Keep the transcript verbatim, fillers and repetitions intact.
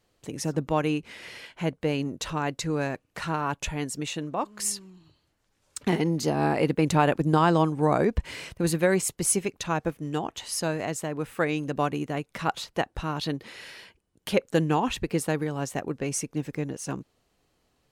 thing. So the body had been tied to a car transmission box. Mm. And uh, it had been tied up with nylon rope. There was a very specific type of knot. So as they were freeing the body, they cut that part and kept the knot because they realised that would be significant at some